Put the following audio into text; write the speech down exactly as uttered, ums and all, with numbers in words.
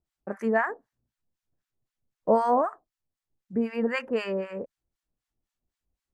partida o vivir de que